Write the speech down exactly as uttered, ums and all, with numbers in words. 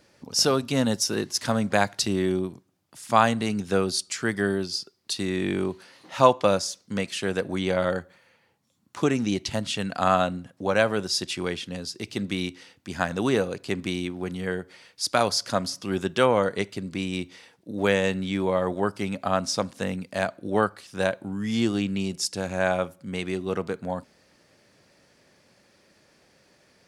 So again, it's it's coming back to finding those triggers to help us make sure that we are putting the attention on whatever the situation is. It can be behind the wheel. It can be when your spouse comes through the door. It can be when you are working on something at work that really needs to have maybe a little bit more